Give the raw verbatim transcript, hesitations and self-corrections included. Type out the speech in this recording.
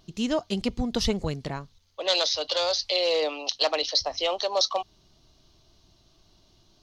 ¿Y Tido en qué punto se encuentra? Bueno, nosotros, eh, la manifestación que hemos